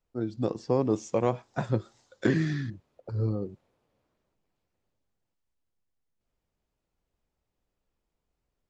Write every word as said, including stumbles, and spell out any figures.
مش ناقصانا الصراحة. آه.